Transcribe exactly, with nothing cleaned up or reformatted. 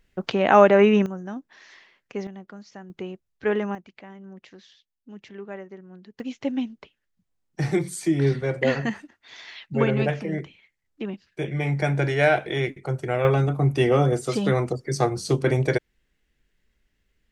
lo que ahora vivimos, ¿no? Que es una constante problemática en muchos, muchos lugares del mundo, tristemente. Sí, es verdad. Bueno, Bueno, mira que excelente. Dime. te- me encantaría eh, continuar hablando contigo de estas Sí, preguntas que son súper interesantes.